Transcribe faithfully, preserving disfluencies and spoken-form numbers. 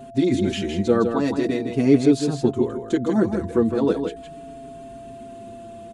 These machines are planted in caves of sepulture to guard them from pillage.